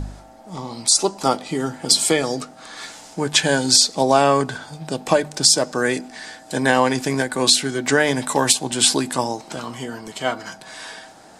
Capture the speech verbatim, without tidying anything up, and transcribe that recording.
um, slip nut here has failed, which has allowed the pipe to separate, and now anything that goes through the drain, of course, will just leak all down here in the cabinet.